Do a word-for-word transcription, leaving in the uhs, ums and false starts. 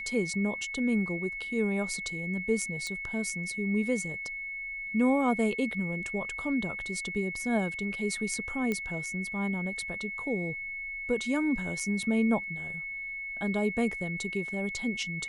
'tis not to mingle with curiosity in the business of persons whom we visit, nor are they ignorant what conduct is to be observed in case we surprise persons by an unexpected call. But young persons may not know, and I beg them to give their attention to